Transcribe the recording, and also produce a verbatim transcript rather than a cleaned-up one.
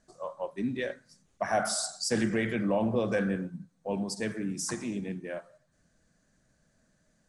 of India, perhaps celebrated longer than in almost every city in India.